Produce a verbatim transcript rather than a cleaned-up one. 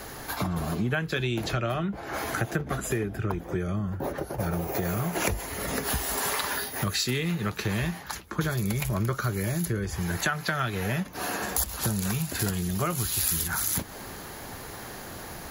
어, 이 단짜리처럼 같은 박스에 들어있고요. 열어볼게요. 역시 이렇게 포장이 완벽하게 되어 있습니다. 짱짱하게 포장이 되어 있는 걸 볼 수 있습니다.